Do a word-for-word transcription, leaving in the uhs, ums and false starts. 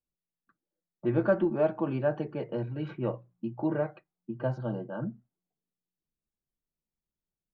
Debekatu beharko lirateke erlijio ikurrak ikasgeletan?